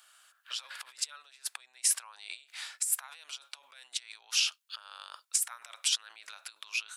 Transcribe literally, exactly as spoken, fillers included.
że odpowiedzialność jest po innej stronie i stawiam, że to będzie już e, standard przynajmniej dla tych dużych